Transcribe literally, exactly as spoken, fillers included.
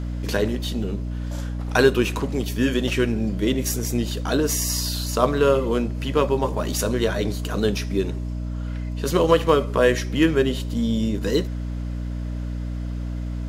die kleinen Hütchen und alle durchgucken. Ich will, wenn ich schon wenigstens nicht alles sammle und Pipapo mache, weil ich sammle ja eigentlich gerne in Spielen. Ich lasse mir auch manchmal bei Spielen, wenn ich die Welt